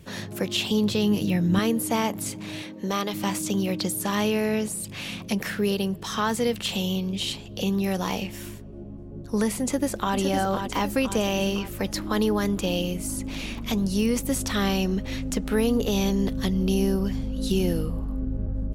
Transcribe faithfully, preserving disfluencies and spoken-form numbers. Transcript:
for changing your mindset, manifesting your desires, and creating positive change in your life. Listen to this audio, to this audio every day for twenty-one days and use this time to bring in a new you.